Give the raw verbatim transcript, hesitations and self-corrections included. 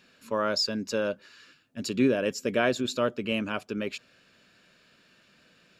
for us. And to, and to do that, it's the guys who start the game have to make sure